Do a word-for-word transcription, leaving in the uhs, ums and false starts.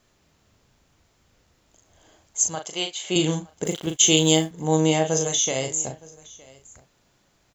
смотреть фильм приключения мумия возвращается